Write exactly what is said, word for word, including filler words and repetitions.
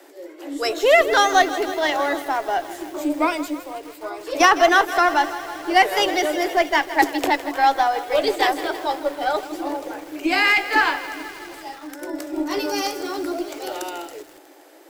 Wait, she does not like Chick-fil-A or Starbucks. She's brought in Chick-fil-A before. Yeah, but not Starbucks. You guys think this is like that preppy type of girl that would bring What is stuff? that stuff called Propel? Oh my God. Yeah, it does. Anyways, no one's looking at me.